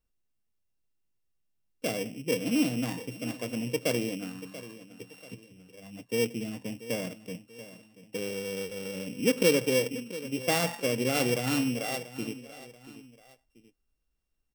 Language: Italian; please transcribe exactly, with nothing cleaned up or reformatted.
Ok, bene, no, questa è una cosa molto carina, una poetica, una conforto. Eh, io credo che di fatto, al di là di Rand, Raffi,